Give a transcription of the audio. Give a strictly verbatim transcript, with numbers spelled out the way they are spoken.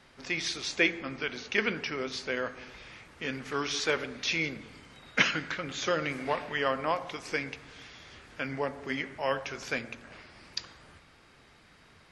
thesis statement that is given to us there in verse seventeen concerning what we are not to think and what we are to think.